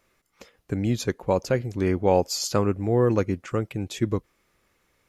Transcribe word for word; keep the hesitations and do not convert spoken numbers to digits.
The music, while technically a waltz, sounded more like a drunken tuba.